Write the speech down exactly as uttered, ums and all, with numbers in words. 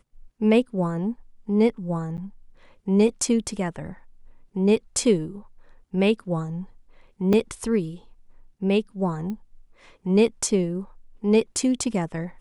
Make one, knit one, knit two together, knit two, make one, knit three, make one, knit two, knit two together,